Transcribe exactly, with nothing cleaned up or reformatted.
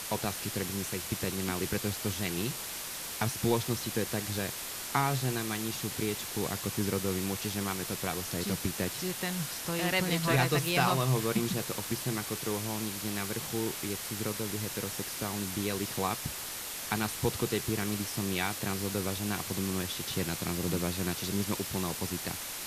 otázky, ktoré by sme sa ich pýtať nemali, pretože sú to ženy. A v spoločnosti to je tak, že a žena má nižšiu priečku ako ty s rodovým, čiže máme to právo sa jej to pýtať. Čiže ten stojí úplne hore, ja to tak stále jeho... hovorím, že ja to opisujem ako trojuholník, kde na vrchu je cizrodový heterosexuálny biely chlap a na spodku tej pyramídy som ja, transrodová žena a potom ešte čierna transrodová žena, čiže my sme úplná opozita.